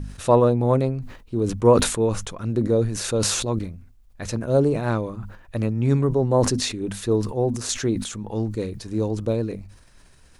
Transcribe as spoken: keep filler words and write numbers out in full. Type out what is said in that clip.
The following morning he was brought forth to undergo his first flogging. At an early hour, an innumerable multitude filled all the streets from Aldgate to the Old Bailey.